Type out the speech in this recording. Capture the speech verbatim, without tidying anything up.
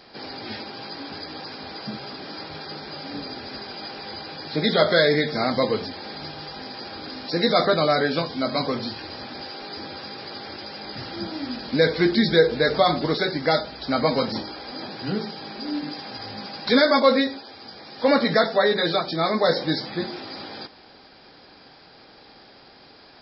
Ce qui t'a fait à Eric, n'a pas encore dit. Ce qui t'a fait dans la région, n'a pas encore dit. Les fœtus des, des femmes, grossesse, tu gardes, tu n'as pas encore dit. Hmm? Tu n'as pas encore dit. Comment tu gardes le foyer des gens, tu n'as même pas expliqué.